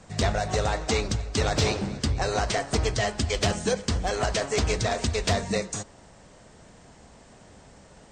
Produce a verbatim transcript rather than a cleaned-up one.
Quebra de ladinho, de ladinho. Ela desce que desce que desce. Ela desce que desce que desce.